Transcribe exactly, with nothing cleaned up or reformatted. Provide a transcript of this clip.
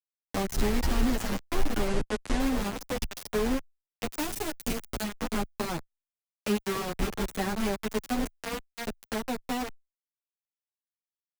While story time has an important role in preparing lobster for school, it's also a case for them to have fun. Eight-year-old Nicholas Savio has a ton of